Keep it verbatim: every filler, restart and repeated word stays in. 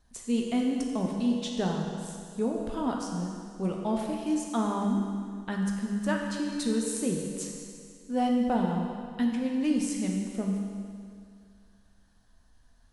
At the end of each dance, your partner will offer his arm and conduct you to a seat, then bow and release him from